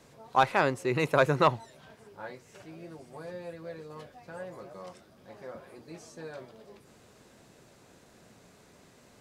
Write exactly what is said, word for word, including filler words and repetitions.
I haven't seen it, I don't know. I seen very, very long time ago. I have this. Um,